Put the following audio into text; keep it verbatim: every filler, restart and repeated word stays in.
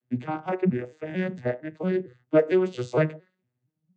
I can be a fan technically, but it was just like